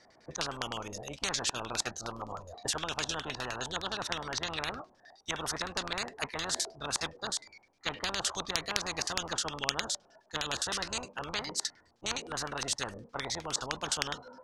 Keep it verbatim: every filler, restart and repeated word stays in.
Receptes en memòria. I què és això dels receptes en memòria? Deixeu-me que faci una pinzellada. És una cosa que fem amb la gent gran i aprofitem també aquelles receptes que cadascú té a casa i que saben que són bones, que les fem aquí amb ells i les enregistrem, perquè així qualsevol persona